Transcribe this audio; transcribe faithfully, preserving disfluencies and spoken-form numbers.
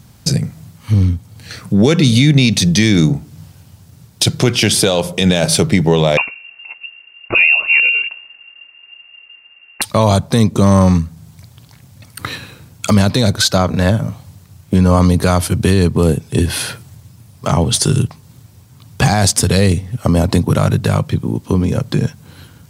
Hmm. What do you need to do to put yourself in that so people are like, oh, I think, um, I mean, I think I could stop now. You know, I mean, God forbid, but if I was to pass today, I mean, I think without a doubt people would put me up there.